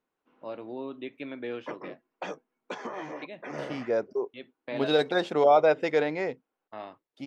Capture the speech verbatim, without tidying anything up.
और वो देख के मैं बेहोश हो गया। ठीक है ठीक है, तो मुझे लगता है शुरुआत ऐसे करेंगे हाँ कि